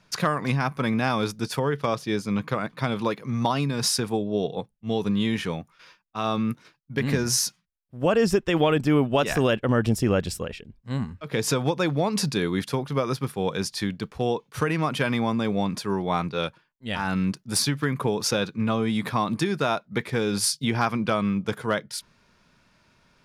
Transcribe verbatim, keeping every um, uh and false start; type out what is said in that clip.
currently happening now is the Tory party is in a kind of like minor civil war more than usual. Um, because... Mm. What is it they want to do, and what's yeah. the le- emergency legislation? Mm. Okay, so what they want to do, we've talked about this before, is to deport pretty much anyone they want to Rwanda. Yeah. And the Supreme Court said, no, you can't do that because you haven't done the correct